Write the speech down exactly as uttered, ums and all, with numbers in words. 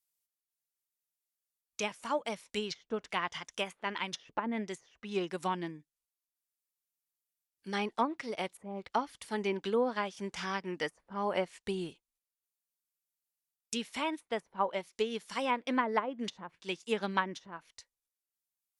Der VfB Stuttgart hat gestern ein spannendes Spiel gewonnen. Mein Onkel erzählt oft von den glorreichen Tagen des VfB. Die Fans des VfB feiern immer leidenschaftlich ihre Mannschaft.